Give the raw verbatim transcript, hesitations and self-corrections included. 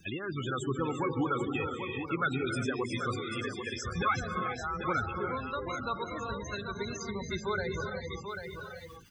Alianza ce l'ascoltiamo qualcuno perché immagino che ci sia qualcosa da dire. Vai, buona. Dopo questo mi sarebbe benissimo before